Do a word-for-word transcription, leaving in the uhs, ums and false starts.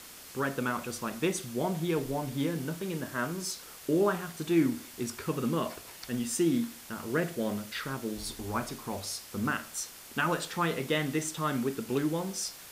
spread them out just like this. One here, one here, nothing in the hands. All I have to do is cover them up, and you see that red one travels right across the mat. Now let's try it again, this time with the blue ones.